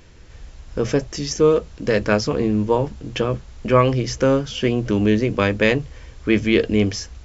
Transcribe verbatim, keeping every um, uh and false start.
a festival that does not involve drunk hipsters swaying to music by bands with weird names